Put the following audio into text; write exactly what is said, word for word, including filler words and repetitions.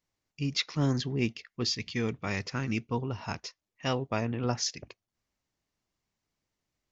Each clown's wig was secured by a tiny bowler hat held by an elastic.